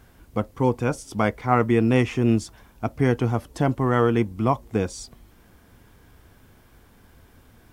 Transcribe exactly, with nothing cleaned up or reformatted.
but protests by Caribbean nations appear to have temporarily blocked this.